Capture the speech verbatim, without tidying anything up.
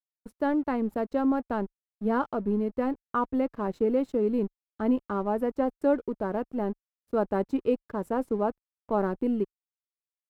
सन टायम्साच्या मतान ह्या अभिनेत्यान आपले खाशेले शैलीन आनी आवाजाच्या चड उतारांतल्यान स्वताची एक खासा सुवात कोरांतिल्ली.